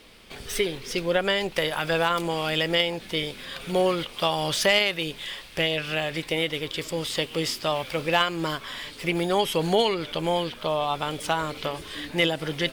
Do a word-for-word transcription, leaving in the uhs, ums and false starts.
Sì, sicuramente avevamo elementi molto seri per ritenere che ci fosse questo programma criminoso molto molto avanzato nella progettazione.